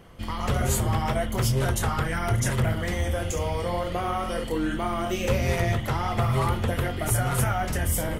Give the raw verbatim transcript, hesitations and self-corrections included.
कुष्ठछाया चक्रमेध चोरोन्माद कुल्मादिरे कामहान्तक पिशाच